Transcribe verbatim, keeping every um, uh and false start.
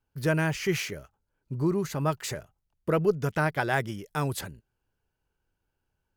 जना शिष्य गुरुसमक्ष प्रबुद्धताका लागि आउँछन्।